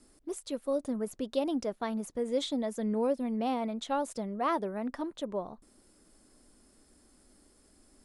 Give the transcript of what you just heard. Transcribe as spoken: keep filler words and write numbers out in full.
Mister Fulton was beginning to find his position as a northern man in Charleston rather uncomfortable.